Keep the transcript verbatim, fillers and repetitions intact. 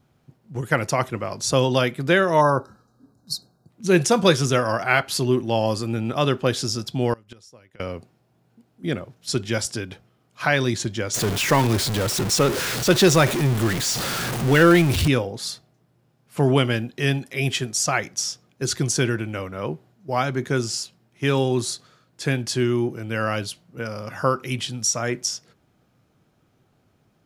we're kind of talking about. So like there are, in some places there are absolute laws, and then other places it's more of just like a, you know, suggested, highly suggested, strongly suggested. So such as like in Greece, wearing heels for women in ancient sites is considered a no-no. Why? Because heels tend to, in their eyes, uh, hurt ancient sites.